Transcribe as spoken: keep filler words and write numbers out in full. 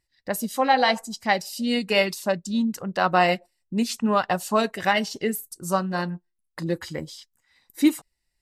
dass sie voller Leichtigkeit viel Geld verdient und dabei nicht nur erfolgreich ist, sondern glücklich. Viel